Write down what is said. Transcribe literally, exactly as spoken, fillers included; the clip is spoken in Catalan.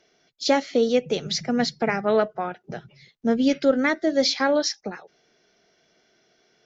Ja feia temps que m'esperava a la porta: m'havia tornat a deixar les claus.